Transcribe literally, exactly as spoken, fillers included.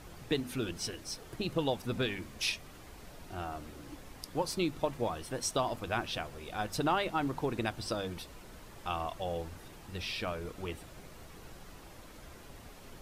Binfluencers, people of the booch. Um, what's new pod-wise? Let's start off with that, shall we? Uh, tonight I'm recording an episode uh, of the show with